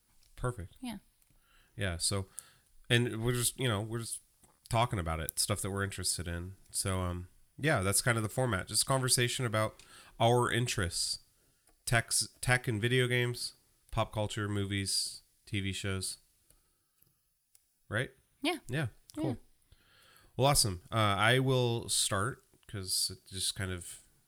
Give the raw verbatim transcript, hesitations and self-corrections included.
Perfect. Yeah. Yeah. So, and we're just, you know, we're just talking about it, stuff that we're interested in. So, um, yeah, that's kind of the format. Just conversation about our interests, tech, tech and video games, pop culture, movies, T V shows. Right? Yeah. Yeah. Cool. Yeah. Well, awesome. Uh, I will start because it just kind of